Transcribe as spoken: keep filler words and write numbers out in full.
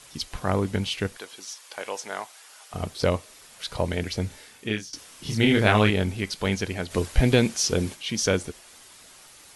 he's probably been stripped of his titles now, uh, so just call him Anderson, is he's meeting with Allie and he explains that he has both pendants, and she says that